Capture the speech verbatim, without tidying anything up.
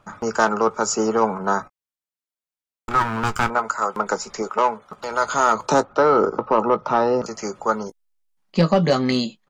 มีการลดภาษีลงนะลงในการนำเข้ามันก็สิถูกลงในราคาแท็กเตอร์พวกรถไถสิถูกกว่านี้เกี่ยวกับเรื่องนี้